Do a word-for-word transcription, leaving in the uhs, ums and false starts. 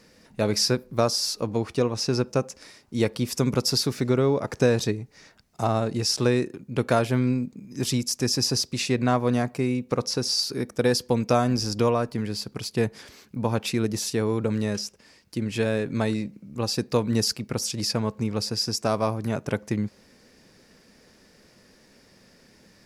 Já bych se vás obou chtěl vlastně zeptat, jaký v tom procesu figurují aktéři a jestli dokážem říct, jestli se spíš jedná o nějaký proces, který je spontánní z dola, tím, že se prostě bohatší lidi stěhují do měst, tím, že mají vlastně to městský prostředí samotný, vlastně se stává hodně atraktivní.